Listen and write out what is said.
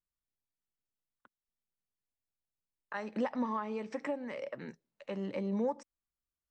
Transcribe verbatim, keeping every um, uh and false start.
أي... لا، ما هو هي الفكرة ان ال- الموت